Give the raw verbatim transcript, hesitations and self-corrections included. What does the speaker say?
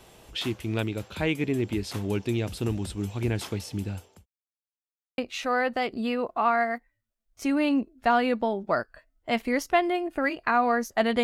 역시 빅라미가 카이 그린에 비해서 월등히 앞서는 모습을 확인할 수가 있습니다. Make sure that you are doing valuable work. If you're spending three hours editing